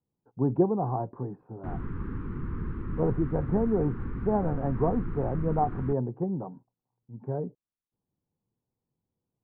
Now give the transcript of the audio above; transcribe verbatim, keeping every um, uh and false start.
We're given a high priest for that. But if you continually sin and, and grow sin, you're not to be in the kingdom. Okay?